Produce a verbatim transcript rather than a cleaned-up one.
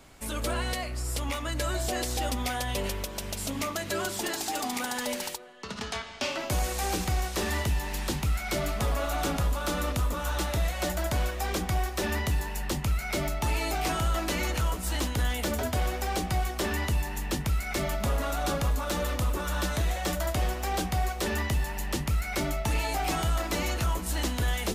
So mama, don't stress your mind. So mama, don't stress your mind.